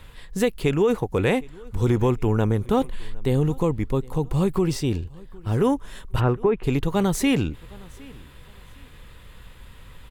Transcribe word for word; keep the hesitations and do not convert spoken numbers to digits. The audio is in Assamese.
যে খেলুৱৈসকলে ভলীবল টুৰ্ণামেণ্টত তেওঁলোকৰ বিপক্ষক ভয় কৰিছিল আৰু ভালকৈ খেলি থকা নাছিল।